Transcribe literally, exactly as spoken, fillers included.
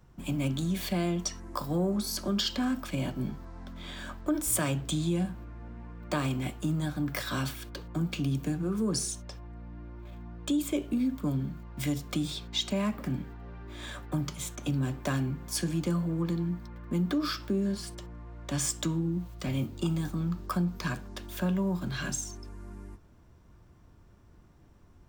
Energiefeld groß und stark werden und sei dir deiner inneren Kraft und Liebe bewusst. Diese Übung wird dich stärken und ist immer dann zu wiederholen, wenn du spürst, dass du deinen inneren Kontakt verloren hast.